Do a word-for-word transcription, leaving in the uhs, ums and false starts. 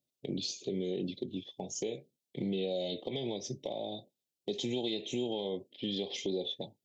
du système éducatif français. Mais euh, quand même, ouais, c'est pas. Il y a toujours, il y a toujours euh, plusieurs choses à faire.